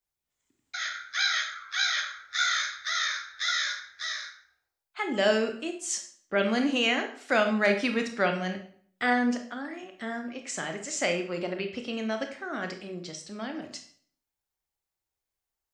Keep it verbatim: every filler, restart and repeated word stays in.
Hello, it's Bronwyn here from Reiki with Bronwyn, and I am excited to say we're going to be picking another card in just a moment.